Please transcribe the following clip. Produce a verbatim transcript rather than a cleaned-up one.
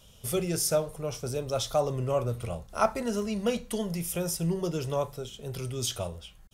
variação que nós fazemos à escala menor natural. Há apenas ali meio tom de diferença numa das notas entre as duas escalas.